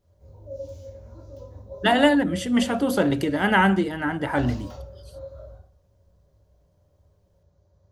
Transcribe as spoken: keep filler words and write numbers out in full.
لا لا لا، مش مش هتوصل لكده. انا عندي انا عندي حل ليك.